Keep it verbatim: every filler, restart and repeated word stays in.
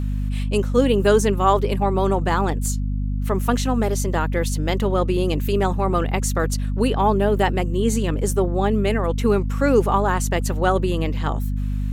including those involved in hormonal balance. From functional medicine doctors to mental well-being and female hormone experts, we all know that magnesium is the one mineral to improve all aspects of well-being and health.